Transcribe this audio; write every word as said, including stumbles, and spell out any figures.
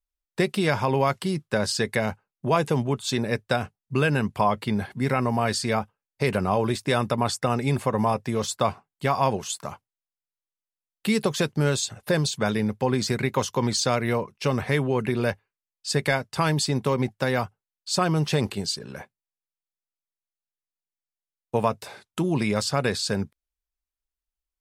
Tekijä haluaa kiittää sekä Wytham Woodsin että Blenheim Parkin viranomaisia heidän aulisti antamastaan informaatiosta ja avusta. Kiitokset myös Thames Valleyn poliisin rikoskomissaario John Haywardille sekä Timesin toimittaja Simon Jenkinsille. Ovat tuuli ja sade sen